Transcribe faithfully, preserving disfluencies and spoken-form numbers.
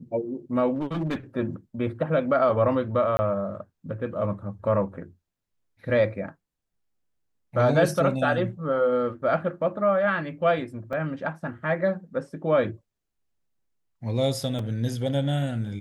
مو- موجود بت... بيفتح لك بقى برامج بقى بتبقى متهكرة وكده، كراك يعني. والله يا فده اسطى اتفرجت عليه انا، في في آخر فترة، يعني كويس، انت فاهم، مش أحسن حاجة بس كويس. والله يا اسطى انا بالنسبه لنا